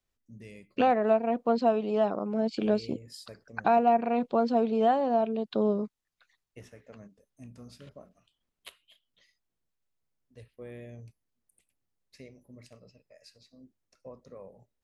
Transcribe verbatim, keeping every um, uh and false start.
de como, Claro, la responsabilidad, vamos a decirlo así. A exactamente, la responsabilidad de darle todo. exactamente. Entonces, bueno, después seguimos conversando acerca de eso. Es un otro,